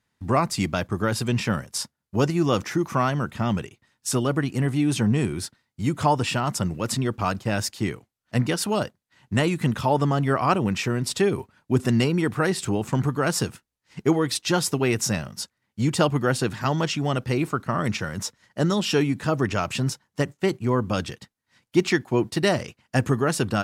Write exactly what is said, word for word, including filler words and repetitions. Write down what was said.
Brought to you by Progressive Insurance. Whether you love true crime or comedy, celebrity interviews or news, you call the shots on what's in your podcast queue. And guess what? Now you can call them on your auto insurance too with the Name Your Price tool from Progressive. It works just the way it sounds. You tell Progressive how much you want to pay for car insurance, and they'll show you coverage options that fit your budget. Get your quote today at progressive dot